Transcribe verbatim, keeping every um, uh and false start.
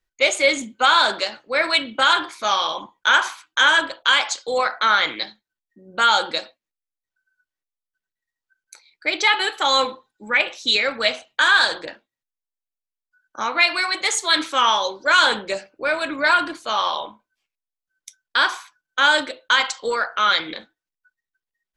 This is bug. Where would bug fall? Uff, ugh, ut, or un? Bug. Great job. It would follow right here with ugh. All right, where would this one fall? Rug. Where would rug fall? Uff, ugh, ut, or un?